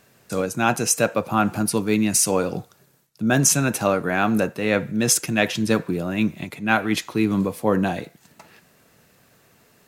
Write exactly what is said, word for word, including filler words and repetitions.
so as not to step upon Pennsylvania soil. The men sent a telegram that they have missed connections at Wheeling and could not reach Cleveland before night.